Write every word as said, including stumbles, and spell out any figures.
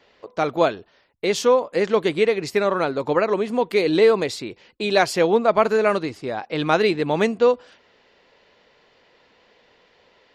Tal cual. Eso es lo que quiere Cristiano Ronaldo, cobrar lo mismo que Leo Messi. Y la segunda parte de la noticia, el Madrid, de momento,